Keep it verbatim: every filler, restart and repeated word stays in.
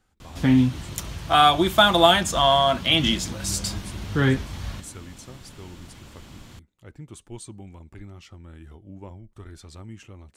Painting. Uh, we found Alliance on Angie's list. Great. Aj týmto spôsobom vám prinášame jeho úvahu, ktorej sa zamýšľa nad